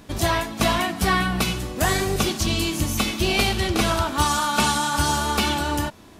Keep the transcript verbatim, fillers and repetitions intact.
Dark, dark, dark, run to Jesus, give him your heart.